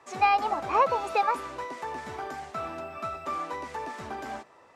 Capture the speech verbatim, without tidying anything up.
失いにも耐えてみせます。